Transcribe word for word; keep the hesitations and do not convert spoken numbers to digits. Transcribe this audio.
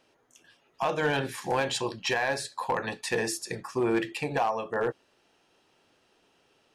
Other influential jazz cornetists include King Oliver.